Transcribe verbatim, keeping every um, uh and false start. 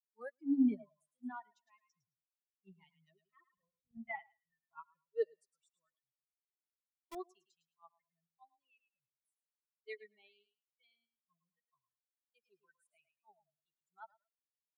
Work in the mills did not attract him. He had no capital to invest in a stock of goods or storekeeping. School teaching offered him only a pittance. There remained then only the farm, if he were to stay at home and keep his mother.